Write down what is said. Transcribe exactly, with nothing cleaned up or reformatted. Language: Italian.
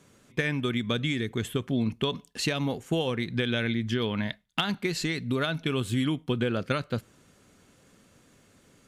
Intendo ribadire questo punto, siamo fuori della religione, anche se durante lo sviluppo della trattazione